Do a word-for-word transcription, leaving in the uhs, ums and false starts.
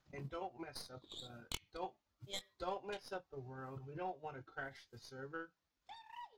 and don't mess up the don't yeah. don't mess up the world. We don't want to crash the server.